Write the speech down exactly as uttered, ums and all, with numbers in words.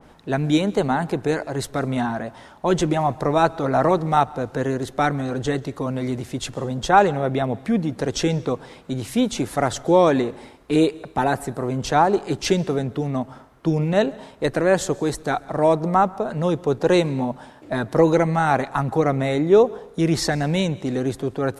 l'ambiente ma anche per risparmiare. Oggi abbiamo approvato la roadmap per il risparmio energetico negli edifici provinciali, noi abbiamo più di trecento edifici fra scuole e palazzi provinciali e centoventuno tunnel, e attraverso questa roadmap noi potremmo eh, programmare ancora meglio i risanamenti, le ristrutturazioni